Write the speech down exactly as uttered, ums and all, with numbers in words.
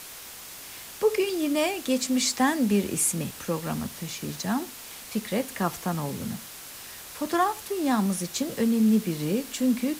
Bugün yine geçmişten bir ismi programa taşıyacağım. Fikret Kaftanoğlu'nu. Fotoğraf dünyamız için önemli biri, çünkü